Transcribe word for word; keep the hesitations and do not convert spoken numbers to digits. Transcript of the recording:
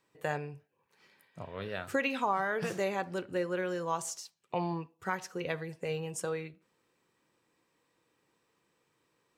them oh, yeah. pretty hard. They had li- they literally lost um, practically everything. And so we